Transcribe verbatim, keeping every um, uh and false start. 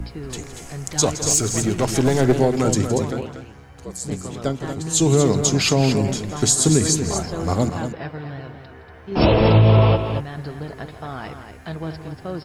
So, jetzt ist das Video doch viel länger geworden, als ich wollte. Trotzdem danke fürs Zuhören und Zuschauen und bis zum nächsten Mal. Maran.